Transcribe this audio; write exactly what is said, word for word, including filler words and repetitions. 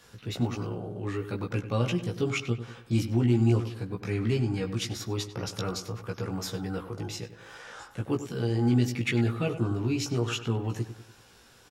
То есть можно уже как бы предположить о том, что есть более мелкие как бы проявления необычных свойств пространства, в котором мы с вами находимся. Так вот, немецкий ученый Хартман выяснил, что вот эти